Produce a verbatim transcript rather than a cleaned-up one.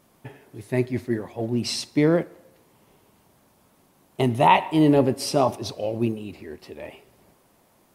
We thank you for your Holy Spirit. And that in and of itself is all we need here today.